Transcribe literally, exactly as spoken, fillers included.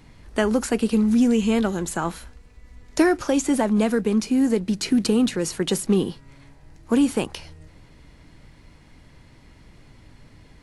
that looks like it can really handle himself. There are places I've never been to that'd be too dangerous for just me. What do you think?